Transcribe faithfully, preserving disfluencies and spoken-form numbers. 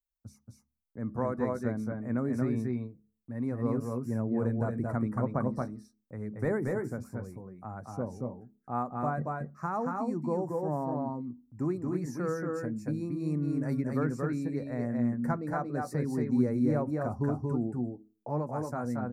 in projects, and, and obviously many of those, those you know, would end up becoming companies, companies uh, very, very successfully. Uh, so, so uh, uh, but, but how, how do you go, go from doing, doing research and being in a university and, and coming up, let's say, with the idea of Kahoot to all of a sudden